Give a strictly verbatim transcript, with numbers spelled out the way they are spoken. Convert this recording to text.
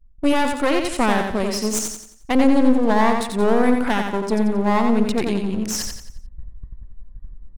We have great fireplaces, and in them the logs roar and crackle during the long winter evenings.